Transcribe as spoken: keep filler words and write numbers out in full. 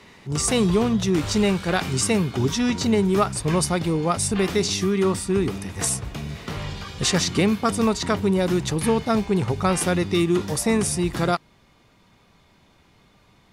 にせんよんじゅういちねんからにせんごじゅういちねんにはその作業はすべて終了する予定です。しかし原発の近くにある貯蔵タンクに保管されている汚染水から